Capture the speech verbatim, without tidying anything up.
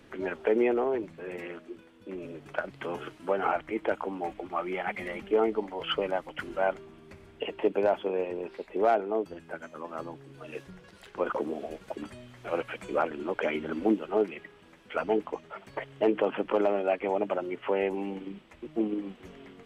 primer premio, ¿no? Entre tantos buenos artistas como, como había en aquella edición y como suele acostumbrar este pedazo de, de festival, ¿no? Que está catalogado como el, pues como, como mejores festivales, ¿no? Que hay del mundo, ¿no? De flamenco. Entonces, pues la verdad que bueno, para mí fue un, un